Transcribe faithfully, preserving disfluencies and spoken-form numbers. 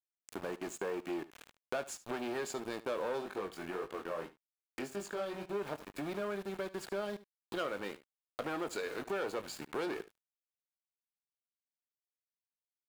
to make its debut. That's when you hear something like that, all the clubs in Europe are going, is this guy any good? Have, do we know anything about this guy? You know what I mean? I mean, I'm not saying, Aguero's obviously brilliant.